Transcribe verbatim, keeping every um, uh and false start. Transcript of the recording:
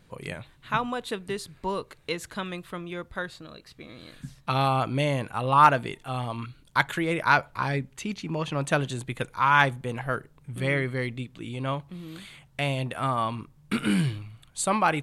Oh, yeah. How much of this book is coming from your personal experience? Uh, man, a lot of it. Um, I created, I, I teach emotional intelligence because I've been hurt very, mm-hmm. very deeply, you know? Mm-hmm. And um, somebody